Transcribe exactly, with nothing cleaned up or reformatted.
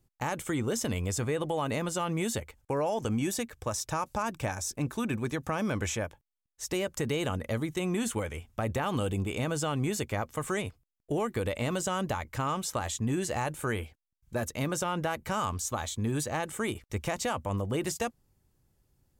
Ad-free listening is available on Amazon Music for all the music plus top podcasts included with your Prime membership. Stay up to date on everything newsworthy by downloading the Amazon Music app for free or go to amazon.com slash news ad free. That's amazon.com slash news ad free to catch up on the latest episodes.